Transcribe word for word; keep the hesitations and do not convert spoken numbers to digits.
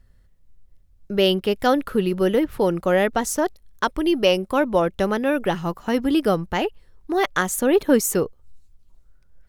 Bank account খুলিবলৈ phone কৰাৰ পাছত আপুনি বেংকৰ বৰ্তমানৰ গ্ৰাহক হয় বুলি গম পাই মই আচৰিত হৈছোঁ!